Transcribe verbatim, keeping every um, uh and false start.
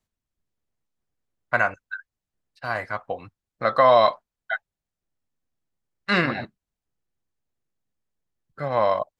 ขนาดนั้นใช่ครับผมแล้วก็อืมก็